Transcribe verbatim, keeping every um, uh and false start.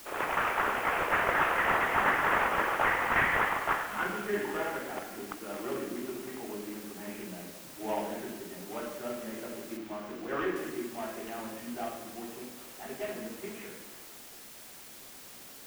I'm just here to clarify that, because uh, really we leave people with the information that we're all interested in. What does make up the beef market? Where is the beef market now in two thousand fourteen? And again, in the future.